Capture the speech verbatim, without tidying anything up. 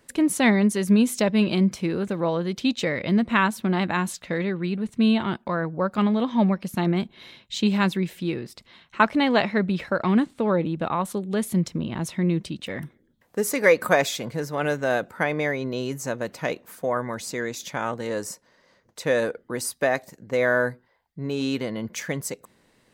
concerns is me stepping into the role of the teacher. In the past, when I've asked her to read with me on, or work on a little homework assignment, she has refused. How can I let her be her own authority, but also listen to me as her new teacher? This is a great question, because one of the primary needs of a type four more serious child is to respect their need and intrinsic